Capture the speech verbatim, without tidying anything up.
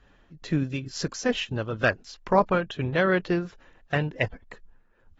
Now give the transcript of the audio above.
to the succession of events proper to narrative and epic.